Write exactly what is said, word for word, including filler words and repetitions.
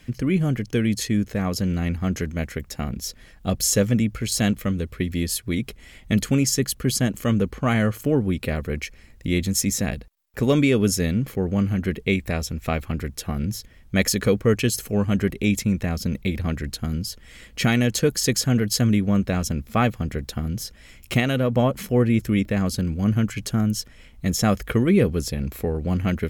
three hundred thirty-two thousand nine hundred metric tons, up seventy percent from the previous week and twenty-six percent from the prior four-week average, the agency said. Colombia was in for one hundred eight thousand five hundred tons. Mexico purchased four hundred eighteen thousand eight hundred tons. China took six hundred seventy-one thousand five hundred tons. Canada bought forty-three thousand one hundred tons. And South Korea was in for one hundred